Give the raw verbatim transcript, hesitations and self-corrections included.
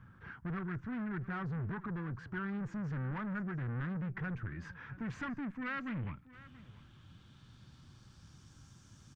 With over three hundred thousand bookable experiences in one hundred ninety countries, there's something for everyone.